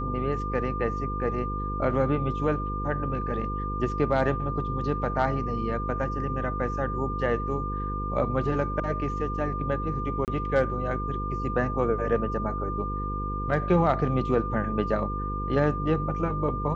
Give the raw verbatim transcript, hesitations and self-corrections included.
निवेश करें, कैसे करें, और वह भी म्यूचुअल फंड में करें जिसके बारे में कुछ मुझे पता ही नहीं है। पता चले मेरा पैसा डूब जाए तो अ, मुझे लगता है कि इससे अच्छा है कि मैं फिक्स डिपॉजिट कर दूं या फिर किसी बैंक वगैरह में जमा कर दूं। मैं क्यों आखिर म्यूचुअल फंड में जाऊं? यह यह मतलब बहुत